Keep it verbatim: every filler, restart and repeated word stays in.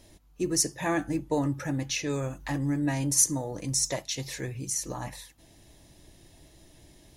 He was apparently born premature and remained small in stature through his life.